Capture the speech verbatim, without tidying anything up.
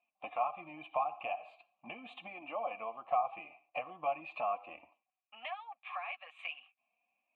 The Coffee News Podcast. News to be enjoyed over coffee. Everybody's talking. No privacy.